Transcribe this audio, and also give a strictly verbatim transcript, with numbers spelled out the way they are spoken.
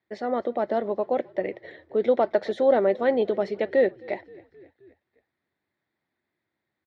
sama tubade arvuga korterid, kuid lubatakse suuremaid vannitubasid ja kööke.